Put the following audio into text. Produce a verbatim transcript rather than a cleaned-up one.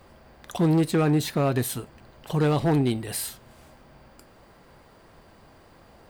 こんにちは、西川です。これは本人です。